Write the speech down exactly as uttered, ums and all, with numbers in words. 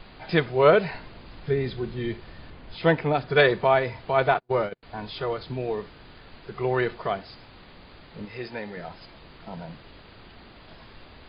active word. Please would you strengthen us today by, by that word and show us more of the glory of Christ. In his name we ask. Amen.